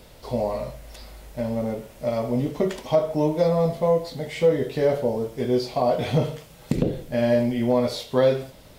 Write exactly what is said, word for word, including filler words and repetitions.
corner. And I'm gonna, uh, when you put hot glue gun on, folks, make sure you're careful. It, it is hot. And you want to spread